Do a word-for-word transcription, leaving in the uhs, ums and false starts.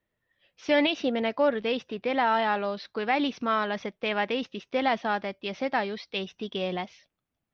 See on esimene kord Eesti teleajaloos, kui välismaalased teevad Eestis telesaadet ja seda just eesti keeles.